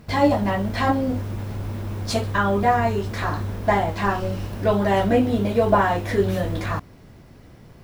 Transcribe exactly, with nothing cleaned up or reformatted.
ถ้าอย่างนั้นท่านเช็คเอาท์ได้ค่ะแต่ทางโรงแรมไม่มีนโยบายคืนเงินค่ะ